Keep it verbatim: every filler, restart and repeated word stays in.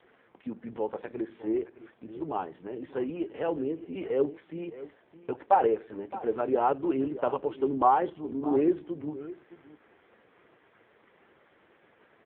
que o P I B voltasse a crescer e tudo mais, né? Isso aí realmente é o que, se, é o que parece, né? Que o empresariado ele estava apostando mais no, no êxito do...